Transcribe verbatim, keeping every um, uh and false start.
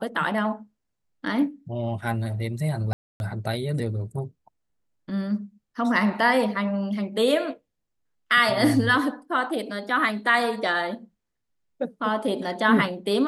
với tỏi đâu. Đấy. Ồ, hành thì em thấy hành là hành tây á, đều được không? Ừ. Không phải hành tây, hành hành tím. Ai Ồ. lo kho thịt là cho hành tây trời. Kho thịt là cho hành tím